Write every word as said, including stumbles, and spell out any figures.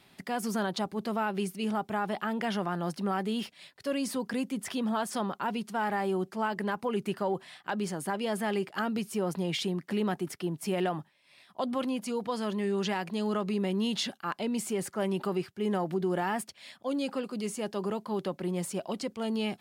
Zuzana Čaputová vyzdvihla práve angažovanosť mladých, ktorí sú kritickým hlasom a vytvárajú tlak na politikov, aby sa zaviazali k ambicioznejším klimatickým cieľom. Odborníci upozorňujú, že ak neurobíme nič a emisie skleníkových plynov budú rásť, o niekoľko desiatok rokov to prinesie oteplenie